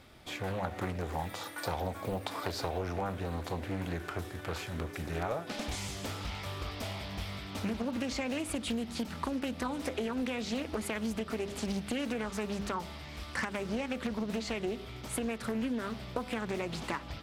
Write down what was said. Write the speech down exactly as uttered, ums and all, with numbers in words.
Un peu innovante. Ça rencontre et ça rejoint bien entendu les préoccupations d'Opidea. Le groupe des chalets, c'est une équipe compétente et engagée au service des collectivités et de leurs habitants. Travailler avec le groupe des chalets, c'est mettre l'humain au cœur de l'habitat.